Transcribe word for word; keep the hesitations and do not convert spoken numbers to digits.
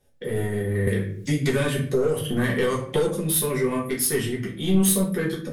é, de grande porte, né? Ela toca no São João aqui de Sergipe e no São Pedro